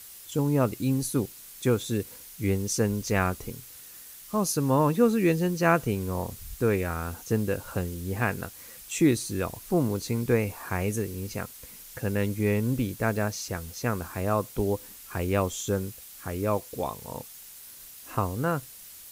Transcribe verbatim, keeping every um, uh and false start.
重要的因素就是原生家庭。哦，什么又是原生家庭哦？对啊，真的很遗憾啊。确实哦，父母亲对孩子的影响可能远比大家想象的还要多，还要深，还要广哦。好，那